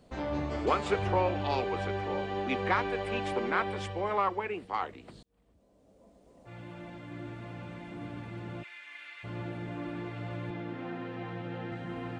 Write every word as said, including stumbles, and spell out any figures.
Once a troll, always a troll. We've got to teach them not to spoil our wedding parties.